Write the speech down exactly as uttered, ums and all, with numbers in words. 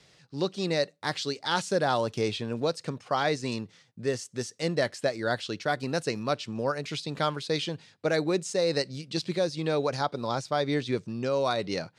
looking at actually asset allocation and what's comprising this, this index that you're actually tracking, that's a much more interesting conversation. But I would say that you, just because you know what happened the last five years, you have no idea